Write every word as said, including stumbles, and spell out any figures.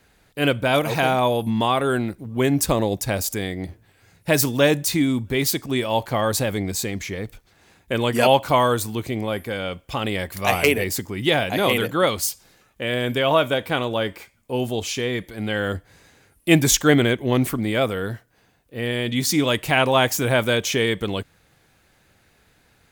and about okay. how modern wind tunnel testing has led to basically all cars having the same shape. And like yep. all cars looking like a Pontiac Vibe, I hate basically. It. Yeah, I no, they're it. gross. And they all have that kind of like oval shape, and they're indiscriminate one from the other. And you see like Cadillacs that have that shape, and like